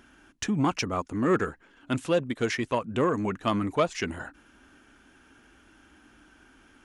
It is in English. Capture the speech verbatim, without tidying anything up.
too much about the murder, and fled because she thought Durham would come and question her.